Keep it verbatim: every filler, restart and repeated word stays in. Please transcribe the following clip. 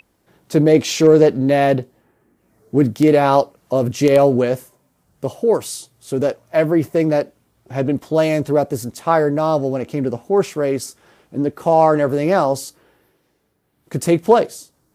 to make sure that Ned would get out of jail with the horse, so that everything that had been planned throughout this entire novel when it came to the horse race and the car and everything else could take place.